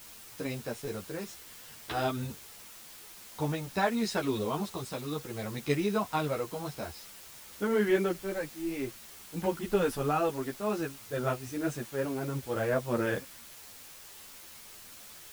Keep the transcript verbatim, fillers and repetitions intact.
treinta cero tres. Um, comentario y saludo. Vamos con saludo primero. Mi querido Álvaro, ¿cómo estás? Estoy muy bien, doctor, aquí un poquito desolado porque todos de la oficina se fueron, andan por allá por... Eh,